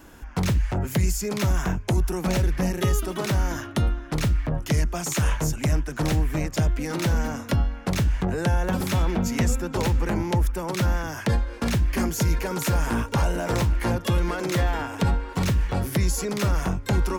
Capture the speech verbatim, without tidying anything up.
Вісіма, утро верде, resto вона. Che passa, saliente groovy, ta piena. La la fam, ti este dobre, mufta una. Kam si, kam za, alla rocca, toi mania. Вісіма, утро